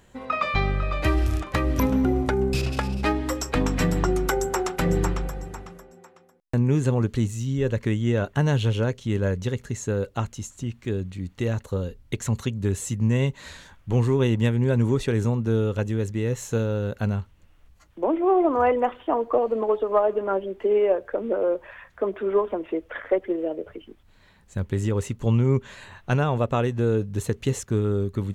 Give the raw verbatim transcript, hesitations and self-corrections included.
Nous avons le plaisir d'accueillir Anna Jaja, qui est la directrice artistique du Théâtre Excentrique de Sydney. Bonjour et bienvenue à nouveau sur les ondes de Radio S B S, euh, Anna. Bonjour Jean-Noël, merci encore de me recevoir et de m'inviter. Comme, euh, comme toujours, ça me fait très plaisir d'être ici. C'est un plaisir aussi pour nous. Anna, on va parler de, de cette pièce que, que vous